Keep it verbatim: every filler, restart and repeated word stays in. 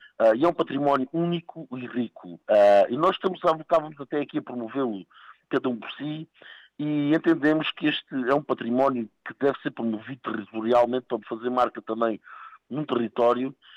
uh, e é um património único e rico. Uh, e nós estamos, estávamos até aqui a promovê-lo cada um por si, e entendemos que este é um património que deve ser promovido territorialmente para fazer marca também num território